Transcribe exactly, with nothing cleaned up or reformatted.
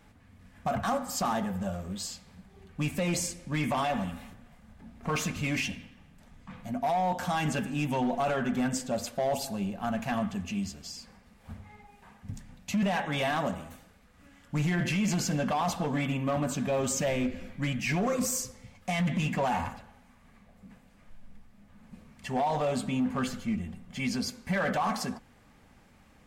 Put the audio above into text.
But outside of those, we face reviling, persecution, and all kinds of evil uttered against us falsely on account of Jesus. To that reality, we hear Jesus in the gospel reading moments ago say, "Rejoice and be glad." To all those being persecuted, Jesus paradoxically